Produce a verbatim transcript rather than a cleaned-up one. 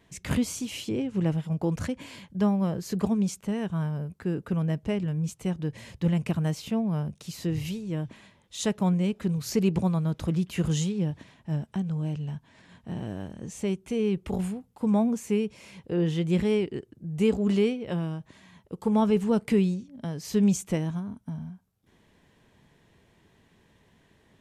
crucifié, vous l'avez rencontré dans ce grand mystère hein, que, que l'on appelle le mystère de, de l'incarnation euh, qui se vit euh, chaque année, que nous célébrons dans notre liturgie euh, à Noël. Euh, ça a été pour vous, comment c'est, euh, je dirais, déroulé, euh, comment avez-vous accueilli euh, ce mystère hein, euh